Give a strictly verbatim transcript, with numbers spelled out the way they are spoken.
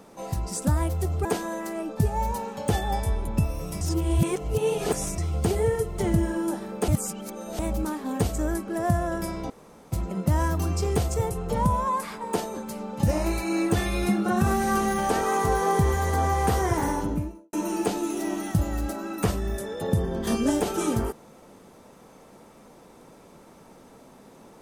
just like the bride, yeah. Sweet yes, you do. It's at my heart aglow, and I want you to know they remind me I'm lucky.